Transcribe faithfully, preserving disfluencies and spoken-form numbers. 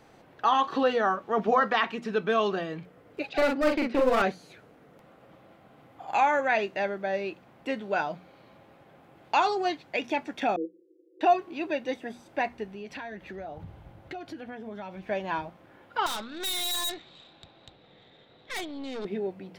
All clear. Report back into the building. Just listen to us. Alright, everybody. Did well. All of which, except for Toad. Toad, you've been disrespected the entire drill. Go to the principal's office right now. Oh man! I knew he would be